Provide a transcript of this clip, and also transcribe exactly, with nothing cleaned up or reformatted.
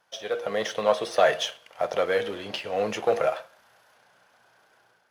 diretamente no nosso site, através do link Onde Comprar.